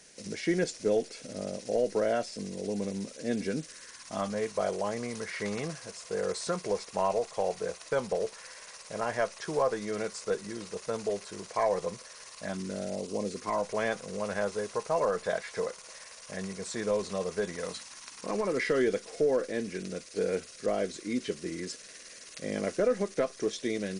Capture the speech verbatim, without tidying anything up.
A machinist-built, uh, all brass and aluminum engine uh, made by Leinie Machine. It's their simplest model called their Thimble, and I have two other units that use the Thimble to power them, and uh, one is a power plant and one has a propeller attached to it, and you can see those in other videos. Well, I wanted to show you the core engine that uh, drives each of these, and I've got it hooked up to a steam engine.